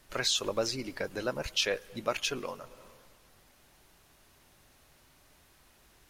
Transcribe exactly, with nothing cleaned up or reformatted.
presso la Basilica della Mercè di Barcellona.